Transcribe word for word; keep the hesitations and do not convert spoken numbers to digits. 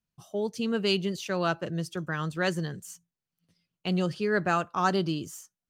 A whole team of agents show up at Mister Brown's residence, and you'll hear about oddities